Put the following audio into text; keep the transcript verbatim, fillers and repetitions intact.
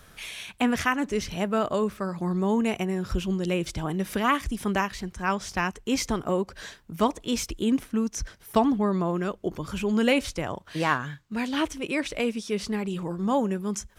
En we gaan het dus hebben over hormonen en een gezonde leefstijl. En de vraag die vandaag centraal staat is dan ook: wat is de invloed van hormonen op een gezonde leefstijl? Ja. Maar laten we eerst eventjes naar die hormonen. Want